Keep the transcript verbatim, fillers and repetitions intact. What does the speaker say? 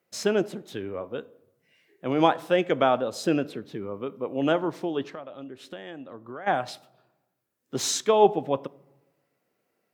a sentence or two of it, and we might think about a sentence or two of it, but we'll never fully try to understand or grasp the scope of what the